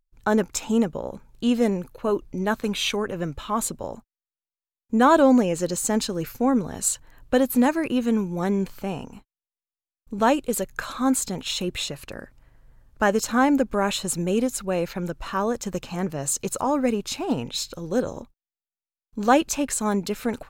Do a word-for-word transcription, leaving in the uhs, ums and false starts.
unobtainable, even, quote, nothing short of impossible. Not only is it essentially formless, but it's never even one thing. Light is a constant shapeshifter. By the time the brush has made its way from the palette to the canvas, it's already changed a little. Light takes on different